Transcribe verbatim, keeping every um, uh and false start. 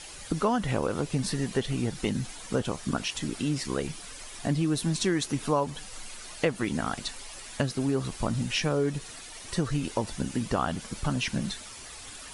The god, however, considered that he had been let off much too easily, and he was mysteriously flogged every night, as the wheels upon him showed, till he ultimately died of the punishment.